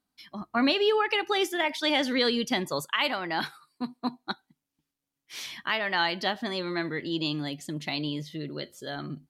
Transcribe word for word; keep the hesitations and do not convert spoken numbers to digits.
Or maybe you work at a place that actually has real utensils. I don't know. I don't know. I definitely remember eating like some Chinese food with some